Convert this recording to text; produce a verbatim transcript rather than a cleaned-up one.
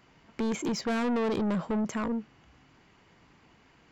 Peace is well known in my hometown.